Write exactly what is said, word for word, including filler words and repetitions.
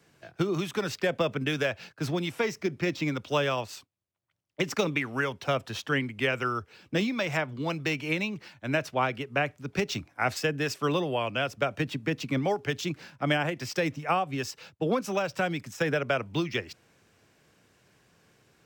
Yeah. Who, who's going to step up and do that? Because when you face good pitching in the playoffs, it's going to be real tough to string together. Now, you may have one big inning, and that's why I get back to the pitching. I've said this for a little while now. It's about pitching, pitching, and more pitching. I mean, I hate to state the obvious, but when's the last time you could say that about a Blue Jays?